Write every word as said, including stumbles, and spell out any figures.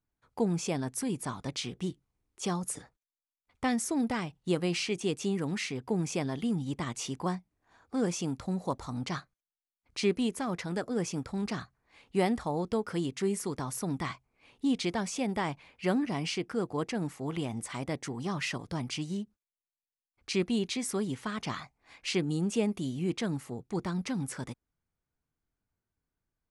贡献了最早的纸币交子。但宋代也为世界金融史贡献了另一大奇观——恶性通货膨胀。纸币造成的恶性通胀，源头都可以追溯到宋代，一直到现代仍然是各国政府敛财的主要手段之一。纸币之所以发展，是民间抵御政府不当政策的